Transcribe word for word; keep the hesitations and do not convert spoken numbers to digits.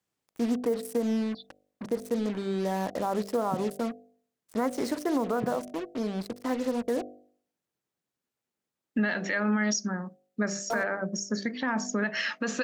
تيجي ترسم وترسم ال العروس والعروسة، سمعتِ شُفتِ الموضوع ده أصلًا؟ يعني شُفتِ حاجة شبه كده؟ لأ، دي أول مرّة أسمعه، بس آه. بس فكرة عسولة، بس